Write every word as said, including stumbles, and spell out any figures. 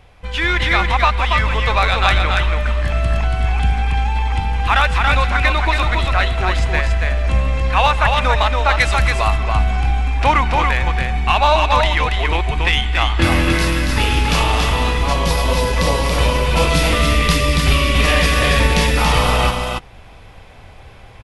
キュウリがパパという言葉がないのか。原宿のタケノコ族に対抗して川崎の松茸族はトルコで阿波踊りを踊っていた。